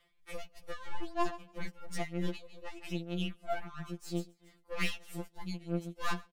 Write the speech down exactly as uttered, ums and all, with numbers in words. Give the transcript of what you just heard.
Crimini informatici, questo